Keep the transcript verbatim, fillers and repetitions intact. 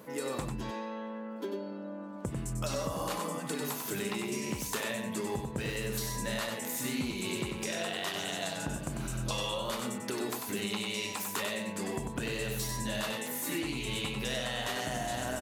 Ja. Oh, du fliegst, denn du bist ne Ziege. Und du fliegst, denn du bist ne Ziege.